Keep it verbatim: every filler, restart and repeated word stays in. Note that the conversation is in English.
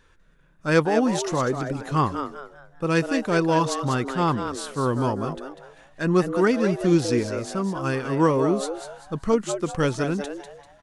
I have always tried to be calm, but I think I lost my calmness for a moment, and with great enthusiasm I arose, approached the President,